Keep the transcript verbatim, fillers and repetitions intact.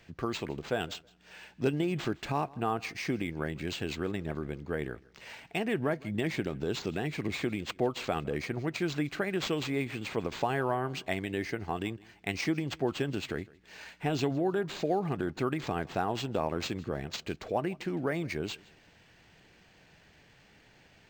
personal defense, the need for top-notch shooting ranges has really never been greater. And in recognition of this, the National Shooting Sports Foundation, which is the trade associations for the firearms, ammunition, hunting, and shooting sports industry, has awarded four hundred thirty-five thousand dollars in grants to twenty-two ranges